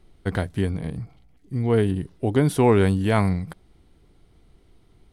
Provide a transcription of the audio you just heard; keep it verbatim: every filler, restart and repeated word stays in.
的改变、欸、因为我跟所有人一样